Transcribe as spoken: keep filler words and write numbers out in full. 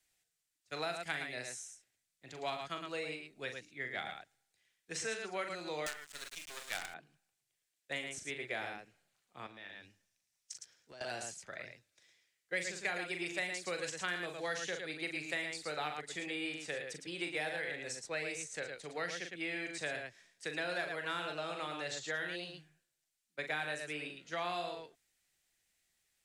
to love kindness, and to walk humbly with your God. This is the word of the Lord for the people of God. Thanks be to God. Amen. Let us pray. Gracious God, we give you thanks for this time of worship. We give you thanks for the opportunity to, to be together in this place, to, to worship you, to, to know that we're not alone on this journey. But God, as we draw